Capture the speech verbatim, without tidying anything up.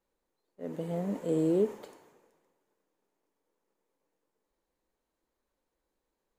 seven, eight,